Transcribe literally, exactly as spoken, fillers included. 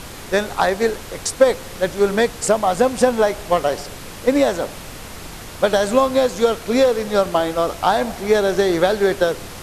then I will expect that you will make some assumption like what I said, any assumption. But as long as you are clear in your mind, or I am clear as an evaluator